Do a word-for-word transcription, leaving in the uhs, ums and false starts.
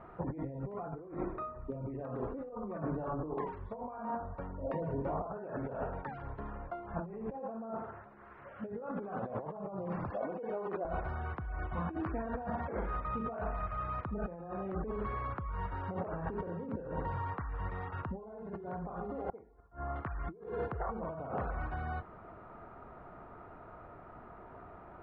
mungkin handphone Android yang bisa untuk film, yang bisa untuk soman, yang bisa apa saja bisa. Amerika sama Thailand bilang nggak orang kamu, nggak mungkin kamu bisa. Mungkin karena sifat negaranya itu memperhatikan user, mulai dari dampak itu oke, okay. Kamu nggak masalah.